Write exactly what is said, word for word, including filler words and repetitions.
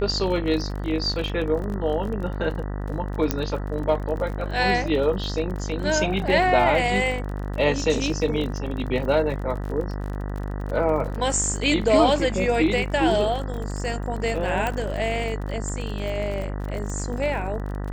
pessoa, às vezes, que só escreveu um nome, né? Uma coisa, né? Está com um batom para quatorze é. anos, sem, sem, não, sem liberdade. É, é, é sem, sem semi-liberdade, né? Aquela coisa. Ah, uma idosa de oitenta anos sendo condenada, é, é assim, é, é surreal.